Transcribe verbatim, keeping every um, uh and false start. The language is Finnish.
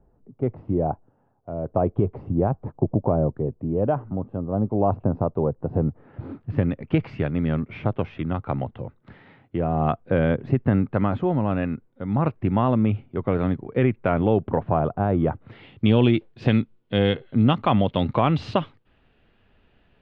keksiä tai keksijät, kun kukaan ei oikein tiedä, mutta se on tällainen niin kuin lasten satu, että sen, sen keksijän nimi on Satoshi Nakamoto. Ja äh, sitten tämä suomalainen Martti Malmi, joka oli niin kuin erittäin low profile äijä, niin oli sen äh, Nakamoton kanssa